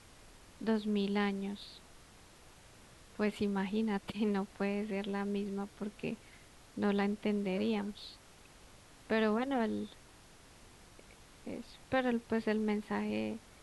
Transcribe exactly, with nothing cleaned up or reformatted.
Dos mil años. Pues imagínate, no puede ser la misma porque no la entenderíamos. Pero bueno, el, es, pero el, pues el mensaje